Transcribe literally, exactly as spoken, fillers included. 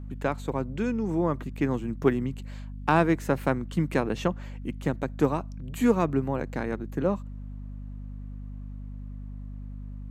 plus tard, sera de nouveau impliqué dans une polémique avec sa femme Kim Kardashian et qui impactera durablement la carrière de Taylor.